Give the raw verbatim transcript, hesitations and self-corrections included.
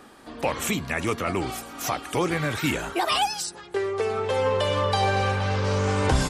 Por fin hay otra luz. Factor Energía. ¿Lo veis?